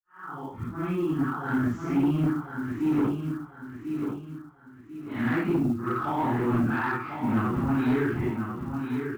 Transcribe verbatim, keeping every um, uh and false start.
playing on the same field, and I can recall going back, you know, twenty years, you know, twenty years.